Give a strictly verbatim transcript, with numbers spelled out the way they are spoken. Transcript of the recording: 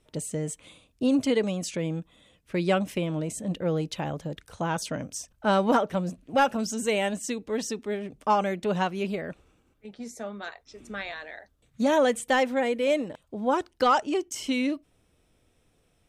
practices into the mainstream for young families and early childhood classrooms. Uh, welcome, welcome, Suzanne. Super, super honored to have you here. Thank you so much. It's my honor. Yeah, let's dive right in. What got you to